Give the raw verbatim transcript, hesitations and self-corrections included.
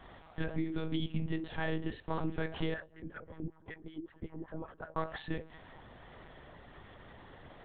Der überwiegende Teil des Bahnverkehrs im Verbundgebiet der Achse